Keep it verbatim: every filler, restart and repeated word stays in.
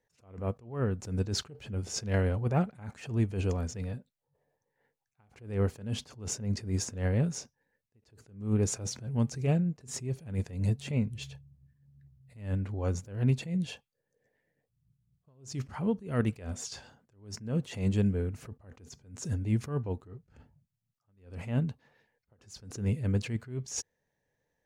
thought about the words and the description of the scenario without actually visualizing it. After they were finished listening to these scenarios, they took the mood assessment once again to see if anything had changed. And was there any change? Well, as you've probably already guessed, there was no change in mood for participants in the verbal group. On the other hand, participants in the imagery groups